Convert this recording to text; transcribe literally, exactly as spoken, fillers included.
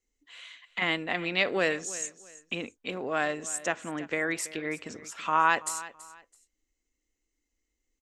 And I mean, it was, it, it was definitely very scary because it was hot.